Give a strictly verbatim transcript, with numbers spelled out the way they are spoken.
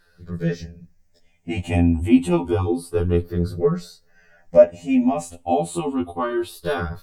provision. He can veto bills that make things worse, but he must also require staff